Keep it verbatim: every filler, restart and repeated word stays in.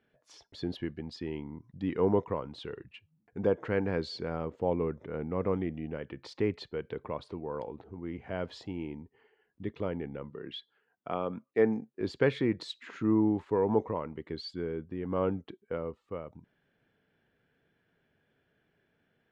since we've been seeing the Omicron surge. And that trend has uh, followed uh, not only in the United States, but across the world. We have seen decline in numbers. Um, and especially it's true for Omicron because the, the amount of um,